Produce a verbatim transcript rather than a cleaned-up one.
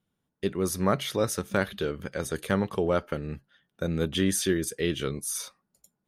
It was much less effective as a chemical weapon than the G-series agents.